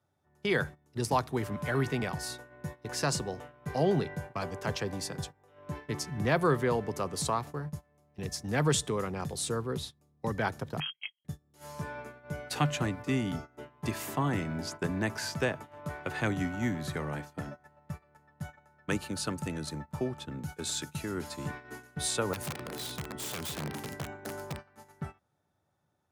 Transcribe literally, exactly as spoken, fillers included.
Here, it is locked away from everything else, accessible only by the Touch I D sensor. It's never available to other software, and it's never stored on Apple servers or backed up to Touch I D defines the next step of how you use your iPhone, making something as important as security so effortless and so simple.